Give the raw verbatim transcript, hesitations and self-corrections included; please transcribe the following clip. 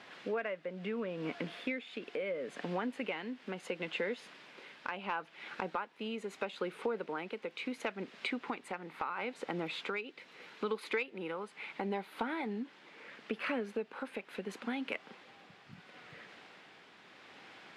what I've been doing, and here she is. And once again, my signatures. I have, I bought these especially for the blanket. They're two point seven fives, and they're straight, little straight needles, and they're fun because they're perfect for this blanket.